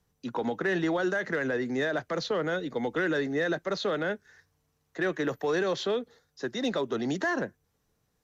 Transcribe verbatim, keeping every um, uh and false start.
Y como creo en la igualdad, creo en la dignidad de las personas, y como creo en la dignidad de las personas, creo que los poderosos se tienen que autolimitar.